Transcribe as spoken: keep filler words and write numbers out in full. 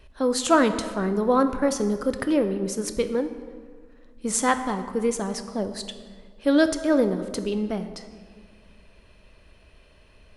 I was trying to find the one person who could clear me, Missus Pitman. He sat back with his eyes closed. He looked ill enough to be in bed.